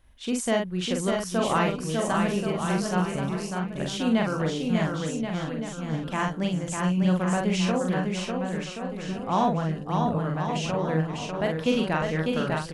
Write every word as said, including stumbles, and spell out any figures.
She said we should look so ugly, somebody did do something, but she never really him. And Kathleen was leaning over Mother's shoulder. We all wanted to lean over Mother's shoulder, but Kitty got there first.